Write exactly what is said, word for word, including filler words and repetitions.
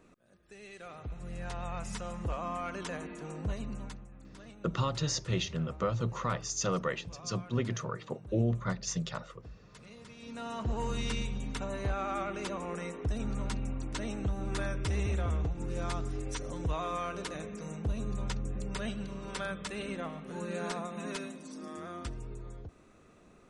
The participation in the Birth of Christ celebrations is obligatory for all practicing Catholics.